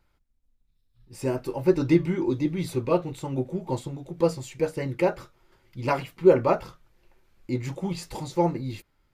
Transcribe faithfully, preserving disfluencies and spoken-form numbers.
C'est un t- en fait, au début, au début, il se bat contre Son Goku. Quand Son Goku passe en Super Saiyan quatre, il n'arrive plus à le battre. Et du coup, il se transforme. Il